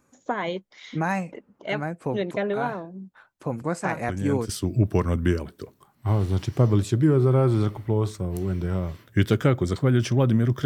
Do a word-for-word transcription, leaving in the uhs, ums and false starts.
สายไม่แอปไม่ผมเหมือนกันหรือเปล่าผมก็สายแอปอยู่ Nijemci su uporno odbijali to. A, znači Pavelić je bio za razvoj zrakoplovstva u en de ha. I takako, zahvaljujući Vladimiru